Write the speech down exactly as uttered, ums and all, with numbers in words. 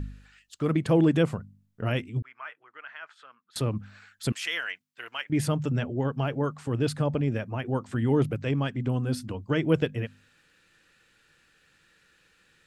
it's going to be totally different, right? We might, we're going to have some, some, some sharing. There might be something that work, might work for this company that might work for yours, but they might be doing this and doing great with it. And it